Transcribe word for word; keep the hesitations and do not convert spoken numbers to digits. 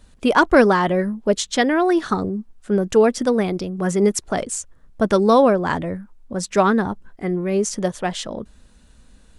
The upper ladder, which generally hung from the door to the landing, was in its place, but the lower ladder was drawn up and raised to the threshold.